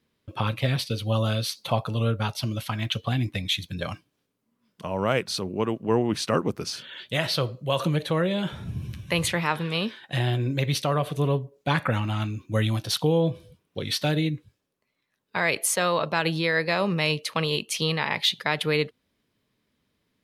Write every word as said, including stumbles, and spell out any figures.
podcast, as well as talk a little bit about some of the financial planning things she's been doing. All right. So what, where will we start with this? Yeah. So welcome, Victoria. Thanks for having me. And maybe start off with a little background on where you went to school, what you studied. All right. So about a year ago, May twenty eighteen, I actually graduated